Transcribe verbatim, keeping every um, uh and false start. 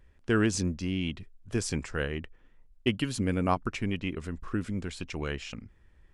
There is indeed this in trade. It gives men an opportunity of improving their situation.